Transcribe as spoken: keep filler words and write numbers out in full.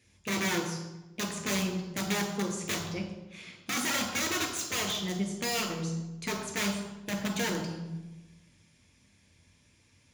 "Get out!" exclaimed the hopeful skeptic, using a common expression of his fathers to express their credulity.